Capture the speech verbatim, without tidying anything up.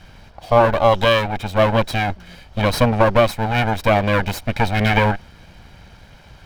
hard all day, which is why we went to, you know, some of our best relievers down there, just because we knew they were